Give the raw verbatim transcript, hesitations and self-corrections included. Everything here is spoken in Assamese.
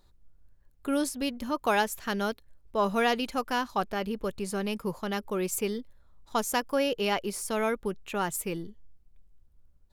ক্ৰুছবিদ্ধ কৰা স্থানত পহৰা দি থকা শতাধিপতিজনে ঘোষণা কৰিছিল, সঁচাকৈয়ে এয়া ঈশ্বৰৰ পুত্ৰ আছিল।